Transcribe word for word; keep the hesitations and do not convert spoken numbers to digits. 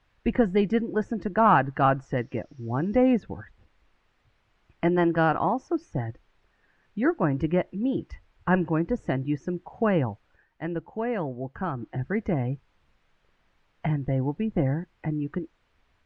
because they didn't listen to God. God said, get one day's worth. And then God also said, you're going to get meat. I'm going to send you some quail, and the quail will come every day, and they will be there, and you can